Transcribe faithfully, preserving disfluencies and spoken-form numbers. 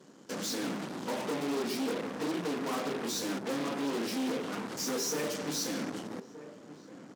por cento. Oftalmologia, trinta e quatro por cento. Dermatologia, dezessete por cento.